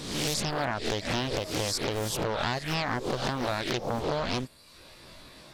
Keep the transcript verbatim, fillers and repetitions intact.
ये सब आप देखते हैं टेक केस के दोस्तों। आज मैं आपको बताऊंगा कि पोको एम